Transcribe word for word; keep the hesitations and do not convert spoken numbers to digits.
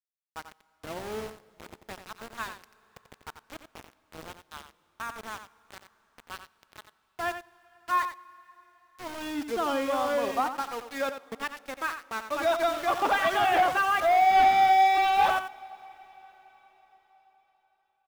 Trời ơi, mở bát đầu tiên ngăn cái mạng mà tôi kìa kìa kìa. Sao anh?